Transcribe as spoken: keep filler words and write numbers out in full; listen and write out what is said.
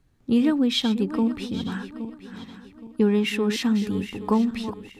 你认为上帝公平吗？有人说上帝不公平，